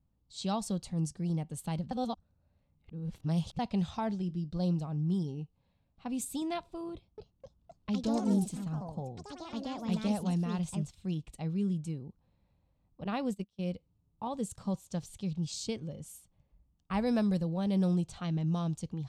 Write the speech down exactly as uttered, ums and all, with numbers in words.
She also turns green at the sight of the my that can hardly be blamed on me. Have you seen that food? I don't mean to sound cold. I get why, I get why Madison's freaked. I really do. When I was a kid, all this cult stuff scared me shitless. I remember the one and only time my mom took me